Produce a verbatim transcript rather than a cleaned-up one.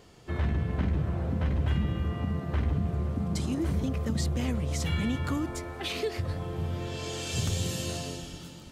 Do you think those berries are any good?